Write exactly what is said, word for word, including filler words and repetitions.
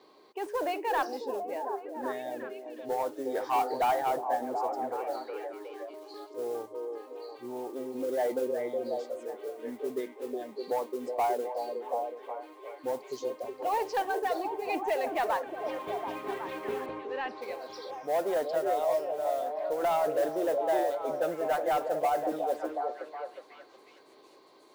किसको देखकर आपने शुरू किया? मैं बहुत ही डाई हार्ड फैन हूँ सचिन का, तो वो मेरे आइडल रहे हैं हमेशा से। उनको देख के मैं बहुत इंस्पायर होता हूँ, बहुत खुश होता हूँ। रोहित शर्मा से आपने क्रिकेट से अलग क्या बात की? बहुत ही अच्छा था और थोड़ा डर भी लगता है, एकदम से जाके आपसे बात भी नहीं कर सकते।